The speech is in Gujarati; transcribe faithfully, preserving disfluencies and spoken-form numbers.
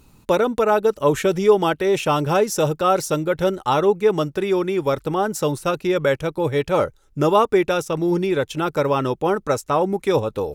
પરંપરાગત ઔષધિઓ માટે શાંઘાઈ સહકાર સંગઠન આરોગ્ય મંત્રીઓની વર્તમાન સંસ્થાકીય બેઠકો હેઠળ નવા પેટાસમૂહની રચના કરવાનો પણ પ્રસ્તાવ મૂક્યો હતો.